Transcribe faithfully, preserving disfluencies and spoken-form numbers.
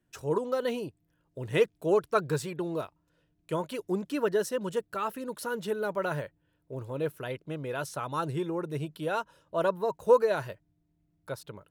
छोड़ूंगा नहीं, उन्हें कोर्ट तक घसीटूंगा, क्योंकि उनकी वजह से मुझे काफ़ी नुकसान झेलना पड़ा है। उन्होंने फ़्लाइट में मेरा सामान ही लोड नहीं किया और अब वह खो गया है। कस्टमर